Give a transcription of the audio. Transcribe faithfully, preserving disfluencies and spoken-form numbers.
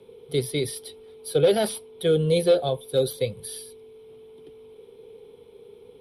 desist. So let us do neither of those things.